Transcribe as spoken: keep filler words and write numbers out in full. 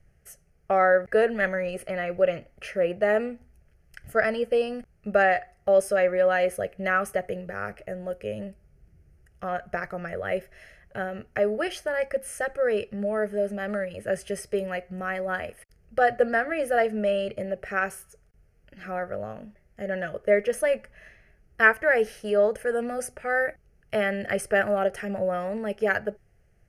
are good memories and I wouldn't trade them for anything. But also I realized, like, now stepping back and looking uh, back on my life, um, I wish that I could separate more of those memories as just being like my life. But the memories that I've made in the past, however long, I don't know, they're just like, after I healed for the most part and I spent a lot of time alone, like, yeah, the